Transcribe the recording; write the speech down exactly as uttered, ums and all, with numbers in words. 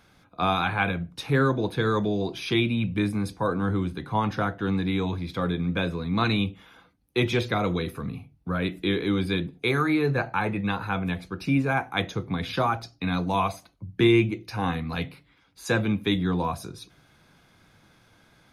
Uh, I had a terrible, terrible, shady business partner who was the contractor in the deal. He started embezzling money. It just got away from me, right? It, it was an area that I did not have an expertise at. I took my shot and I lost big time, like seven figure losses.